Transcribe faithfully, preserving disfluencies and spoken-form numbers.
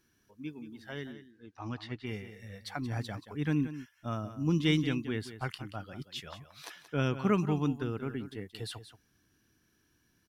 미국 미사일 방어 체계에 참여하지 않고 이런 어, 문재인 정부에서 밝힌 바가 있죠. 어, 그런 부분들을 이제 계속